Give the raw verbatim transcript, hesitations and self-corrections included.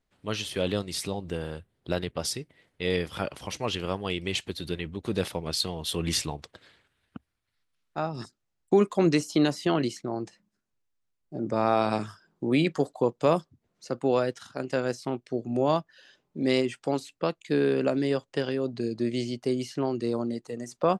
Moi, je suis allé en Islande euh, l'année passée et vra- franchement, j'ai vraiment aimé. Je peux te donner beaucoup d'informations sur l'Islande. Ah, cool comme destination, l'Islande. Bah oui, pourquoi pas. Ça pourrait être intéressant pour moi, mais je pense pas que la meilleure période de, de visiter l'Islande est en été, n'est-ce pas?